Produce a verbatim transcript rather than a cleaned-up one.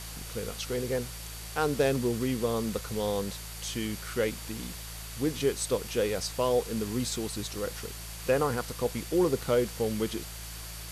Clear that screen again, and then we'll rerun the command to create the widgets.js file in the resources directory. Then I have to copy all of the code from widgets